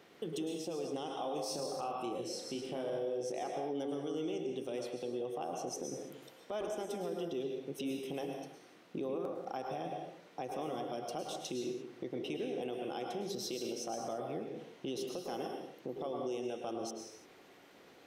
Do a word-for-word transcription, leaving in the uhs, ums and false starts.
doing so is not always so obvious because Apple never really made the device with a real file system. But it's not too hard to do. If you connect your iPad, iPhone, or iPod Touch to your computer and open iTunes, you'll see it in the sidebar here. You just click on it. You'll probably end up on this